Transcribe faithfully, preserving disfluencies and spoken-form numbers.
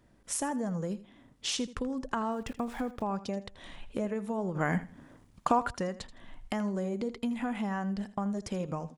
Suddenly, she pulled out of her pocket a revolver, cocked it, and laid it in her hand on the table.